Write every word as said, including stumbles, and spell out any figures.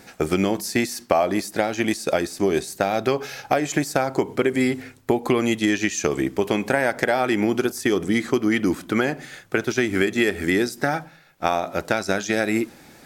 V noci spali, strážili sa aj svoje stádo a išli sa ako prví pokloniť Ježišovi. Potom traja králi múdrci od východu idú v tme, pretože ich vedie hviezda a tá zažiari